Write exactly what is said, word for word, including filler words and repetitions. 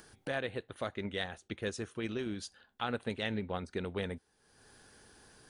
better hit the fucking gas, because if we lose, I don't think anyone's going to win.